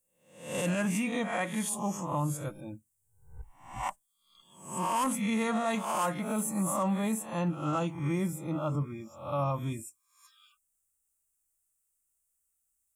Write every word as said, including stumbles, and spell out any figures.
Energy के packets को photons कहते हैं। Photons behave like particles in some ways and like waves in other ways. Uh, ways.